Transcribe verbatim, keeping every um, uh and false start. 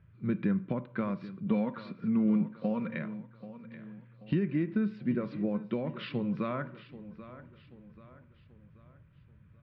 mit dem Podcast Dogs nun on air. Hier geht es, wie das Wort Dog schon sagt,